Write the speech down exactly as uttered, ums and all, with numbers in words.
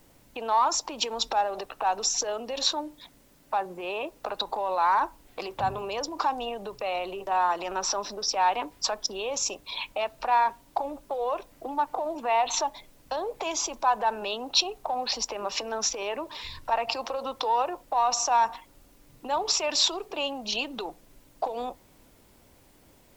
E nós pedimos para o deputado Sanderson fazer, protocolar. Ele está no mesmo caminho do P L da alienação fiduciária, só que esse é para compor uma conversa antecipadamente com o sistema financeiro, para que o produtor possa não ser surpreendido com